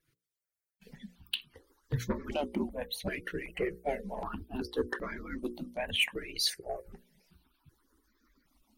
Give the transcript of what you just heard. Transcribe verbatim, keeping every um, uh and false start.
The Formula two website rated Vermont as the driver with the best race form.